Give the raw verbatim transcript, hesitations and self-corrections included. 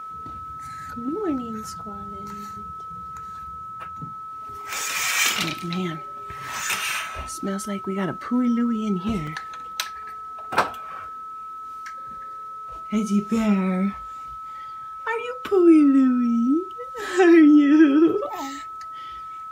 Good morning, Scarlett. Oh, man. Smells like we got a Pooey Louie in here. Teddy bear. Are you Pooey Louie? Are you?